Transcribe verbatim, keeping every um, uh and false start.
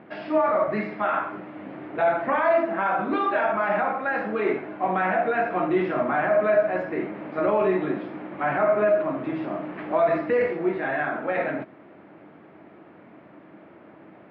Sure of this fact, that Christ has looked at my helpless way, or my helpless condition, my helpless estate. It's an old English. My helpless condition, or the state in which I am, where I can